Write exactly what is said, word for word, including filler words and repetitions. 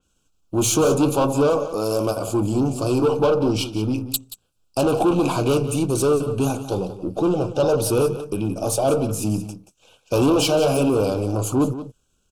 والشقق دي فاضيه آه، مقفولين، فهيروح برضه يشتري. انا كل الحاجات دي بزود بيها الطلب، وكل ما الطلب زاد الاسعار بتزيد. فدي مش حاجه حلوه يعني. المفروض